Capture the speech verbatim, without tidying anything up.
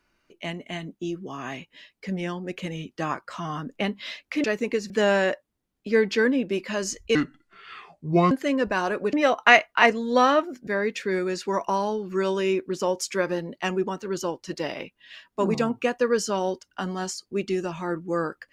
N N E Y, Camille McKinney dot com. And I think is the your journey, because it, one thing about it with Camille, I, I love, very true, is we're all really results driven and we want the result today, but oh. we don't get the result unless we do the hard work.